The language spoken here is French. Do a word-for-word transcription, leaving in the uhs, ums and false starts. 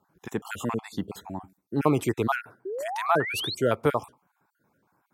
T'étais présent dans l'équipe à ce moment-là. Non, mais tu étais mal. Tu étais mal parce que tu as peur.